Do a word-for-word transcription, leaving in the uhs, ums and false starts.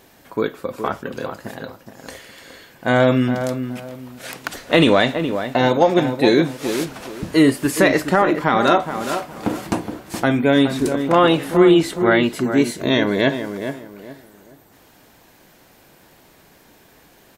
quid for a five hundred mil can. Um, um, anyway, anyway, uh, what I'm going to do is the set is currently powered up. I'm going to apply freeze spray to this area.